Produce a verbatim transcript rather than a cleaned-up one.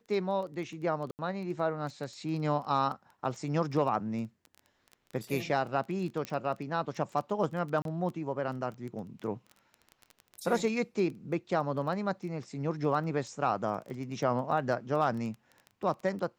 mo decidiamo domani di fare un assassinio a, al signor Giovanni, perché sì. ci ha rapito, ci ha rapinato, ci ha fatto cose, noi abbiamo un motivo per andargli contro. Sì. Però se io e te becchiamo domani mattina il signor Giovanni per strada e gli diciamo: guarda Giovanni, tu attento a